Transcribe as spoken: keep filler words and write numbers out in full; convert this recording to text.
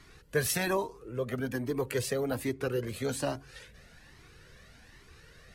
Tercero, lo que pretendemos que sea una fiesta religiosa